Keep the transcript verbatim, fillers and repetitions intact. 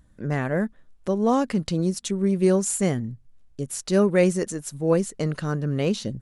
matter, the law continues to reveal sin. It still raises its voice in condemnation.